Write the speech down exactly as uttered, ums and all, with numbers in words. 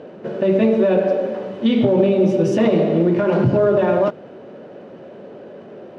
They think that equal means the same, and we kind of blur that line.